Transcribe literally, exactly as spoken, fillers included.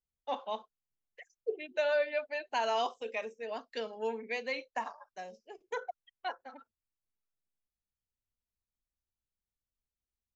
Então eu ia pensar, nossa, eu quero ser uma cama, vou viver deitada.